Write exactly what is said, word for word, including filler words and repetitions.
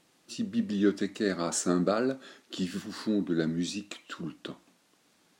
Petits bibliothécaires à cymbales qui vous font de la musique tout le temps.